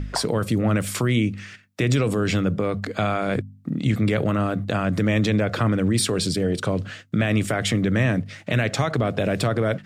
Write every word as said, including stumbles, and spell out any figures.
So, or if you want a free digital version of the book, uh, you can get one on uh, demand gen dot com in the resources area. It's called Manufacturing Demand. And I talk about that. I talk about